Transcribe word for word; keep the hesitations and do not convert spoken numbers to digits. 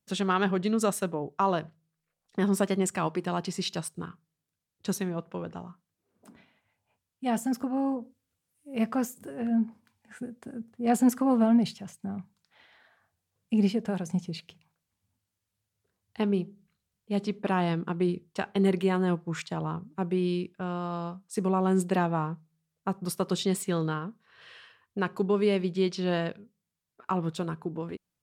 cože máme hodinu za sebou, ale já jsem se tě dneska opýtala, či jsi šťastná. Čo jsi mi odpovedala? Já jsem s Kubou jako... Já jsem s Kubou velmi šťastná. I když je to hrozně těžký. Emi, já ti prajem, aby ťa energia neopúšťala, aby uh, si bola len zdravá a dostatočne silná. Na Kubovi je vidieť, že... Alebo čo na Kubovi?